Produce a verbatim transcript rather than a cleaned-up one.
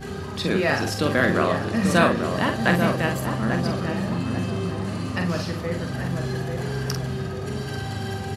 too, because yeah. it's still very relevant. Yeah. So very relevant. That, I think that's that. That's okay. And what's your favorite? And what's your favorite?